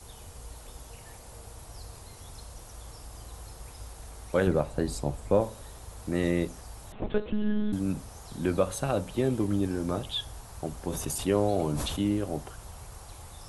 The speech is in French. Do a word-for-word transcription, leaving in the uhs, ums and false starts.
Ouais, le Barça, ils sont forts. Mais en fait, le le Barça a bien dominé le match en possession, en tir, en